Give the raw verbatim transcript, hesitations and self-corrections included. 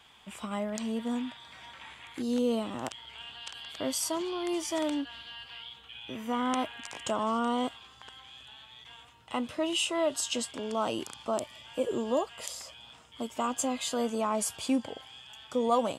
Firehaven. Yeah. For some reason, that dot, I'm pretty sure it's just light, but it looks like that's actually the eye's pupil, glowing.